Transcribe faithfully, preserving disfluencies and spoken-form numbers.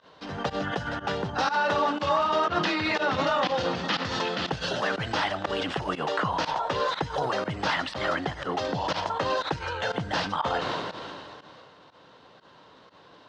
I don't wanna be alone. Oh, every night I'm waiting for your call. Oh, every night I'm staring at the wall. Every night my heart